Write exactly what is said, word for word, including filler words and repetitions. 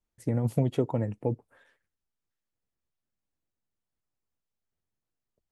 relaciono mucho con el pop.